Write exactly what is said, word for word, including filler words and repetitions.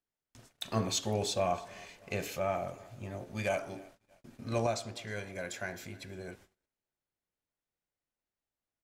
on the scroll saw, if uh, you know, we got the less material, you got to try and feed through the